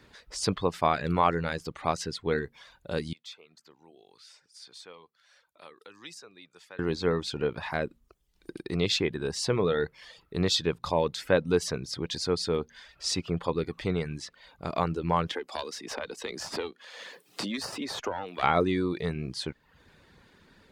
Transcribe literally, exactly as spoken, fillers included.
simplify and modernize the process where uh, you change the rules. So, so uh, recently, the Federal Reserve sort of had initiated a similar initiative called Fed Listens, which is also seeking public opinions uh, on the monetary policy side of things. So do you see strong value in sort of